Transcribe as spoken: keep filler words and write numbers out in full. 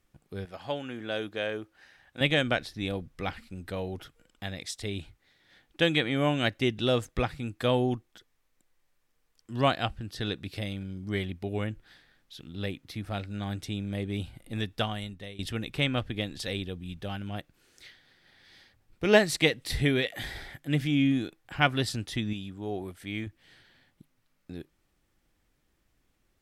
with a whole new logo, and they're going back to the old black and gold N X T. Don't get me wrong, I did love black and gold right up until it became really boring. So late two thousand nineteen, maybe, in the dying days when it came up against A E W Dynamite. But let's get to it. And if you have listened to the Raw review,